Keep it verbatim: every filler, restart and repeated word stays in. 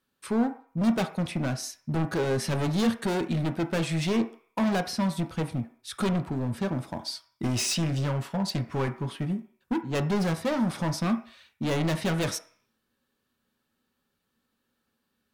faux ni par contumace. Donc euh, ça veut dire qu'il ne peut pas juger en l'absence du prévenu, ce que nous pouvons faire en France. Et s'il vient en France, il pourrait être poursuivi ? Oui, il y a deux affaires en France. Hein. Il y a une affaire vers